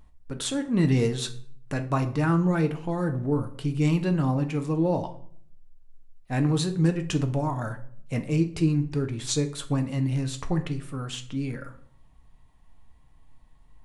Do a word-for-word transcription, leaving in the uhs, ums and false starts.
But certain it is that by downright hard work he gained a knowledge of the law, and was admitted to the bar in eighteen thirty-six when in his twenty-first year.